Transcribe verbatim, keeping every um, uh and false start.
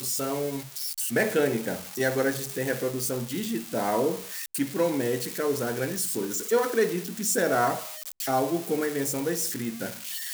reprodução mecânica. E agora a gente tem reprodução digital que promete causar grandes coisas. Eu acredito que será algo como a invenção da escrita.